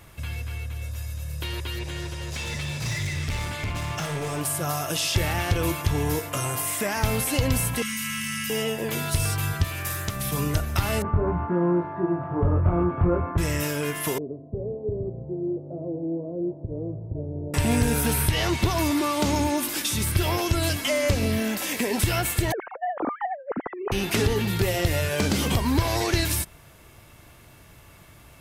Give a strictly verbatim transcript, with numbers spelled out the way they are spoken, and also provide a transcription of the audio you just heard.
I once saw a shadow pull a thousand stairs from the eyes of those who were unprepared for the frailty of one so fair. With a simple move, she stole the air, and just as he could bear her motives.